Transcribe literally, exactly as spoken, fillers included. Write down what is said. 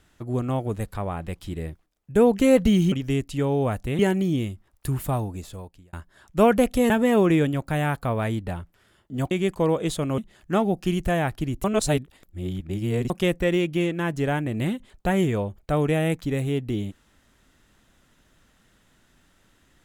guo no gutheka wathekire ndũngĩndihithĩtio ũũ atĩ niĩ tuba ũgĩcokia thondekera we ũrĩ o nyoka ya kawaida nyoka ĩgĩkorwo ĩcono no gũkirita ya kirita ono side mĩithigeri okete rĩngĩ na njĩra nene ta ĩyo ta ũrĩa yekire hĩndĩ